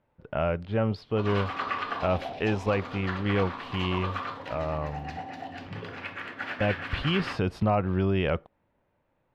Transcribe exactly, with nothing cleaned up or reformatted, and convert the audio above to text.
uh, Gem Splitter uh, is like the real key um, mech piece. It's not really a